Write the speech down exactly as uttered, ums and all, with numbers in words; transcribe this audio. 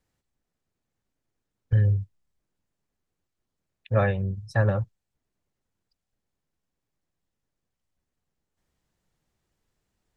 Ừ. Rồi sao nữa?